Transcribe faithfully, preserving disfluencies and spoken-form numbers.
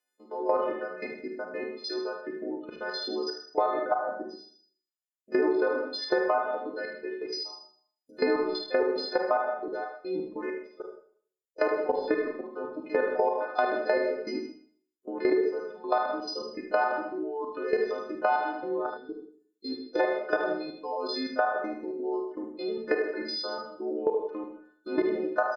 Uma lógica infinitamente pela figura das suas qualidades. Deus é o inseparável da imperfeição. Deus é o inseparável da impureza. É um conceito, portanto, que evoca a ideia de pureza de um lado, santidade do outro, é santidade do lado, e pecaminosidade do outro, imperfeição do outro, limitação